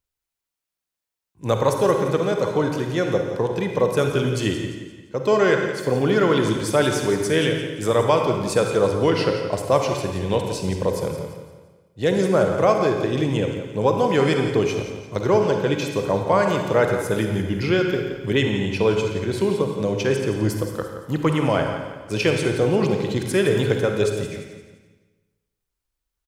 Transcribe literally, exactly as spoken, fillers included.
На просторах интернета ходит легенда про три процента людей, которые сформулировали и записали свои цели и зарабатывают в десятки раз больше оставшихся девяноста семи процентов. Я не знаю, правда это или нет, но в одном я уверен точно. Огромное количество компаний тратят солидные бюджеты, времени и человеческих ресурсов на участие в выставках, не понимая, зачем все это нужно, каких целей они хотят достичь.